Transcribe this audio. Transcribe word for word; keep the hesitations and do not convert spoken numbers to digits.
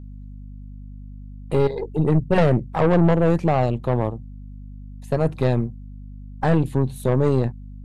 إيه الإنسان أول مرة يطلع على القمر في سنة كام؟ ألف وتسعمية